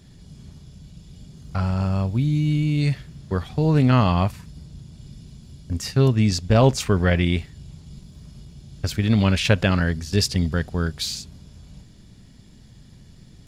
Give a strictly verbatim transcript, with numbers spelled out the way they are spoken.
Uh, we were holding off until these belts were ready because we didn't want to shut down our existing brickworks.